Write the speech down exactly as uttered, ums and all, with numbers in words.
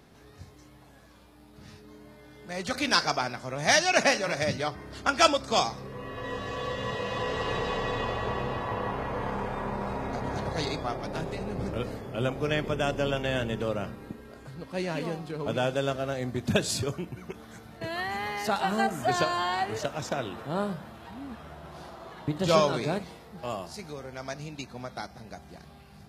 Medyo kinakabahan ako. Rogelio, Rogelio, Rogelio. Ang gamot ko. Ano, ano kaya ipapadala? Al alam ko na yung padadala na yan, ni Dora. Ano kaya yan, Joe? Padadala ka ng imbitasyon. Saan? Sa, sa kasal. Ha? Imbitasyon agad? Oh. Siguro naman hindi ko matatanggap yan.